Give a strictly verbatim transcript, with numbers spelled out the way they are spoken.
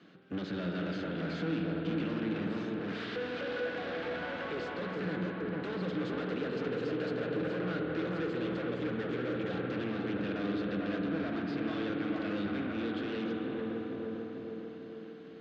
No se las da las alas. Soy kilómetros. Stock Cerrado. Todos los materiales que necesitas para tu reforma te ofrece la información meteorológica. Tenemos veinte grados de temperatura, la máxima hoy alcanzará los veintiocho y hay